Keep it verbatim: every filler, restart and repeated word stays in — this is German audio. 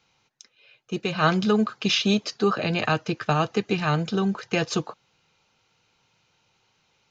Die Behandlung geschieht durch eine adäquate Behandlung der zugrunde